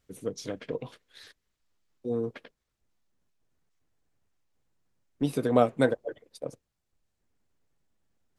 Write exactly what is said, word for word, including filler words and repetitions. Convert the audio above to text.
ちらっと。うん。ミスとか、まあ、なんかありました。